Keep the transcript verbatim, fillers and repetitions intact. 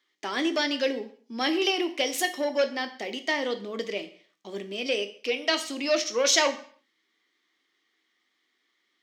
ತಾಲಿಬಾನಿಗಳು ಮಹಿಳೆಯರು ಕೆಲ್ಸಕ್ಕೆ ಹೋಗೋದನ್ನ ತಡಿತಾ ಇರೋದು ನೋಡಿದ್ರೆ ಅವ್ರ ಮೇಲೆ ಕೆಂಡ ಸುರಿಯೋಷ್ಟು ರೋಷ.